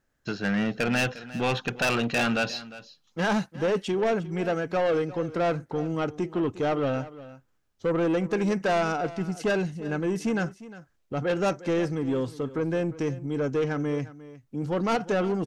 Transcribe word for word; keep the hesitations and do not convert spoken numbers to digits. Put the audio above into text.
Entonces, en internet, ¿vos qué tal? ¿En qué andas? Ah, de hecho, igual, mira, me acabo de encontrar con un artículo que habla sobre la inteligencia artificial en la medicina. La verdad que es medio sorprendente. Mira, déjame informarte algunos